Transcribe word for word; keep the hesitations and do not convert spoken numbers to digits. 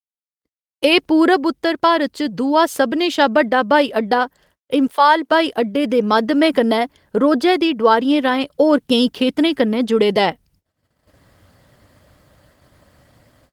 एह् पूरब उत्तर भारत च दूआ सभनें शा बड्डा ब्हाई अड्डा, इम्फाल ब्हाई अड्डे दे माध्यमै कन्नै रोजै दी डोआरियें राहें होर केईं खेतरें कन्नै जुड़े दा ऐ।